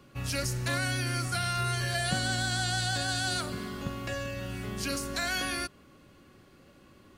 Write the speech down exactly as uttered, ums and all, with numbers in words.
Just as I am, just as